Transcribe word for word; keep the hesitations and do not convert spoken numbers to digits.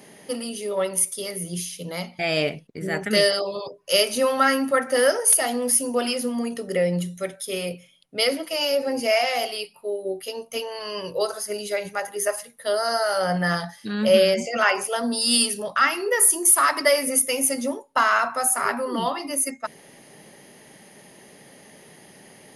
religiões que existe, né? É, exatamente. Então, é de uma importância e um simbolismo muito grande, porque mesmo quem é evangélico, quem tem outras religiões de matriz africana, uhum. é, sei lá, islamismo, ainda assim sabe da existência de um papa, sabe o nome desse papa.